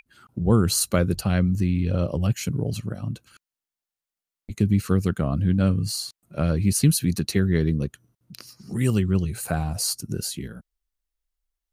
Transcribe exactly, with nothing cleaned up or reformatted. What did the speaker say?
worse by the time the uh, election rolls around. He could be further gone. Who knows? Uh, he seems to be deteriorating like really, really fast this year.